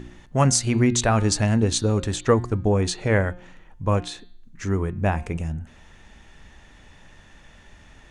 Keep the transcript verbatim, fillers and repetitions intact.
Once he reached out his hand as though to stroke the boy's hair, but drew it back again.